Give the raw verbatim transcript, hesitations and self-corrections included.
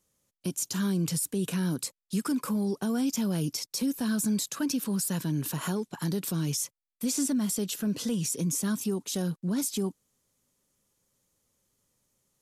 It's time to speak out. You can call oh eight oh eight, two thousand, twenty-four seven for help and advice. This is a message from police in South Yorkshire, West Yorkshire.